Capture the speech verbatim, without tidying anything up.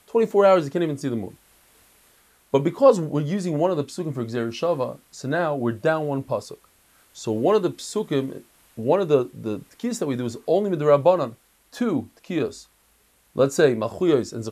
twenty-four hours, you can't even see the moon. But because we're using one of the psukim for Gzeira Shava, so now we're down one pasuk. So one of the psukim, one of the, the tkiyos that we do is only midrabanan, two tkiyos. Let's say Malchuyos and